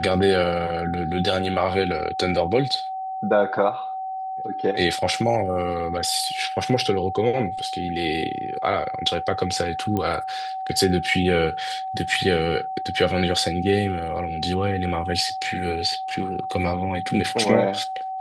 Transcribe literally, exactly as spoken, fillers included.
regardé euh, le, le dernier Marvel euh, Thunderbolt. D'accord. Ok. Et franchement, euh, bah, si- franchement, je te le recommande parce qu'il est, voilà, on dirait pas comme ça et tout. Voilà, que tu sais, depuis, euh, depuis, euh, depuis Avengers Endgame, euh, voilà, on dit ouais, les Marvel c'est plus, euh, c'est plus euh, comme avant et tout. Mais franchement, Ouais.